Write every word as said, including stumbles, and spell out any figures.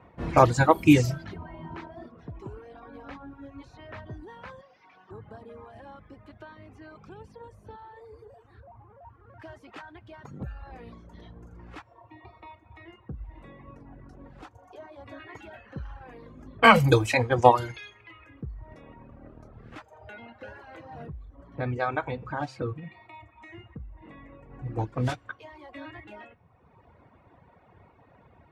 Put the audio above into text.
Đòn sang góc kia nhé. Đổi sang cái voi. Làm dao nắp này cũng khá sớm. Một con nắp.